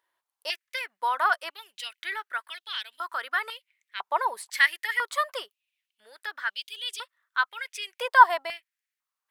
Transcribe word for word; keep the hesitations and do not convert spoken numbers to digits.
ଏତେ ବଡ଼ ଏବଂ ଜଟିଳ ପ୍ରକଳ୍ପ ଆରମ୍ଭ କରିବା ନେଇ ଆପଣ ଉତ୍ସାହିତ ହେଉଛନ୍ତି? ମୁଁ ତ ଭାବିଥିଲି ଯେ ଆପଣ ଚିନ୍ତିତ ହେବେ।